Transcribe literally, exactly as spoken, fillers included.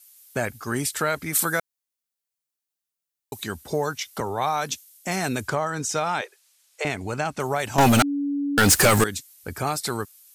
That grease trap you forgot? Your porch, garage, and the car inside. And without the right home and insurance coverage, the cost to repair